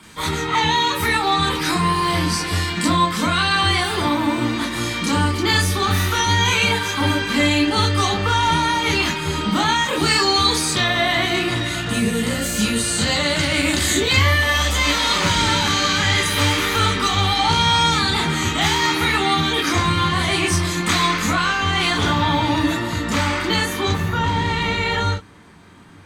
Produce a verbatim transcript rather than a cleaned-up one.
Everyone cries, don't cry alone. Darkness will fade, all the pain will go by, but we will stay, even if you say you denies, life will go on. Everyone cries, don't cry alone. Darkness will fade.